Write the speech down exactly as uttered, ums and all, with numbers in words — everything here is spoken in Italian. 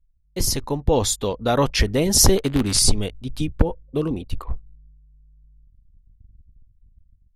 Esso è composto da rocce dense e durissime di tipo dolomitico.